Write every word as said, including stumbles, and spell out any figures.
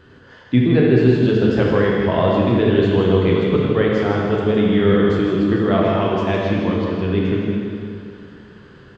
Do you think that this is just a temporary pause? Do you think that they're just going, okay, let's put the brakes on, let's wait a year or two, let's figure out how this actually works, because if they can